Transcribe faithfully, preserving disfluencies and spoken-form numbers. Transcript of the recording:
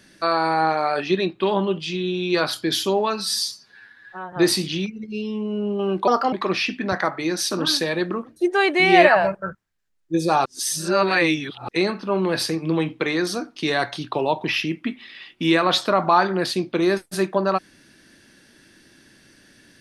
uh, gira em torno de as pessoas uhum. decidirem colocar um microchip na cabeça, no ah, cérebro. Que doideira! Exato. Elas entram numa empresa, que é a que coloca o chip, e elas trabalham nessa empresa, e quando elas